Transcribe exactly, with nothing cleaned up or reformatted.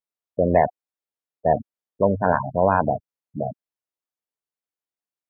จนแบบแบบล่มสลายเพราะว่าแบบแบบ